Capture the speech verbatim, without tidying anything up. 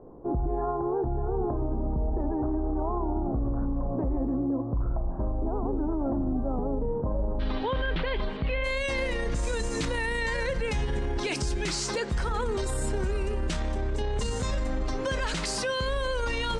Geçmişte kalsın. Bırak şu yalan